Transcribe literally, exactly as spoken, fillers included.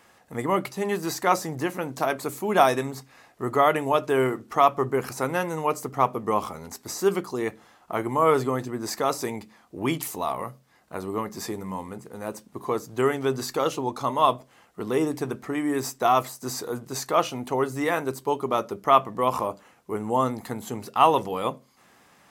And the Gemara continues discussing different types of food items regarding what their proper birchas hanen and what's the proper bracha. And specifically, our Gemara is going to be discussing wheat flour, as we're going to see in a moment, and that's because during the discussion will come up related to the previous daf's dis- uh, discussion towards the end that spoke about the proper bracha when one consumes olive oil.